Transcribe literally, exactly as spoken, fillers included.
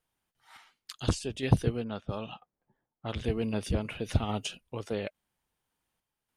Astudiaeth ddiwinyddol ar ddiwinyddion rhyddhad o dde.